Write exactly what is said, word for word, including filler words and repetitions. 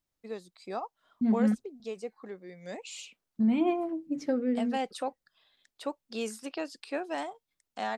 gözüküyor. Hı-hı. Orası bir gece kulübüymüş. Ne? Hiç haberim yok. Evet, çok çok gizli gözüküyor ve eğer